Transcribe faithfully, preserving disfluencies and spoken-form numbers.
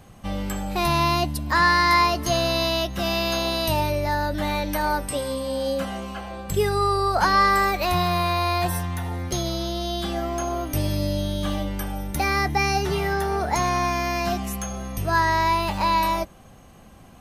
H I J K L M N O P Q R S T U V W X Y